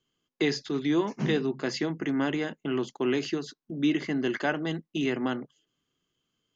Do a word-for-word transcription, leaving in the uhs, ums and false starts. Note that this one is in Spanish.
Estudió educación primaria en los colegios Virgen del Carmen y Hnos.